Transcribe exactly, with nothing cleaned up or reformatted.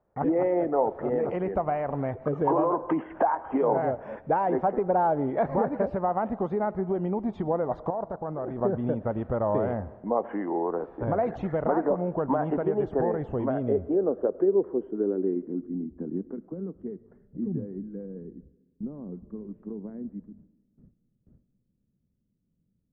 Pieno, pieno. E le taverne. Color pistacchio. Eh. Dai, fate bravi. Guardi che se va avanti così in altri due minuti ci vuole la scorta quando arriva il Vinitaly, però. Sì. Eh. Ma figurati. Eh. Ma lei ci verrà dico, comunque al Vinitaly ad esporre i suoi ma vini? Io non sapevo fosse della Lega il Vinitaly, è per quello che il, il, il, no, il, il Provence